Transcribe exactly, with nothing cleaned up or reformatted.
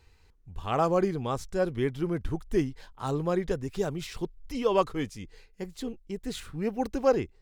ভাড়া বাড়ির মাস্টার বেডরুমে ঢুকতেই আলমারিটা দেখে আমি সত্যিই অবাক হয়েছি। একজন এতে শুয়ে পড়তে পারে!